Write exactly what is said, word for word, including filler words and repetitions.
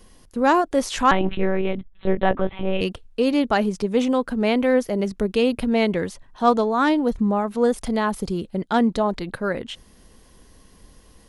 Throughout this trying period, Sir Douglas Haig, aided by his divisional commanders and his brigade commanders, held the line with marvelous tenacity and undaunted courage.